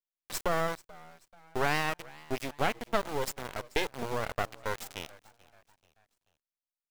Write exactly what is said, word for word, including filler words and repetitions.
Brad, would you like to tell the listener a bit more about the first team?